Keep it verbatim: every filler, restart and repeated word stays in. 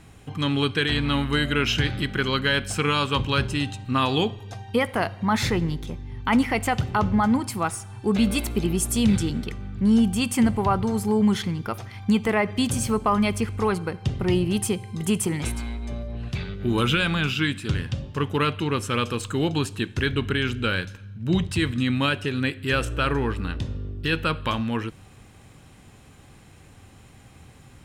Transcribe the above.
крупном лотерейном выигрыше и предлагает сразу оплатить налог? Это мошенники. Они хотят обмануть вас, убедить перевести им деньги. Не идите на поводу у злоумышленников. Не торопитесь выполнять их просьбы. Проявите бдительность. Уважаемые жители, прокуратура Саратовской области предупреждает: будьте внимательны и осторожны. Это поможет.